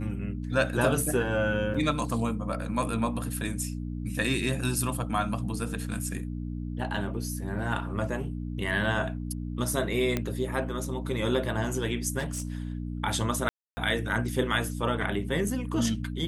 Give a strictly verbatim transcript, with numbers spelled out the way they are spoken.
م- لا لا طب انت، بس آه، جينا لنقطة مهمة بقى، الم- المطبخ الفرنسي. انت ايه ايه ظروفك مع المخبوزات الفرنسية؟ لا انا بص، يعني انا عامه، يعني انا مثلا ايه، انت في حد مثلا ممكن يقول لك انا هنزل اجيب سناكس عشان مثلا عايز، عندي فيلم عايز اتفرج عليه، فينزل الكشك مم.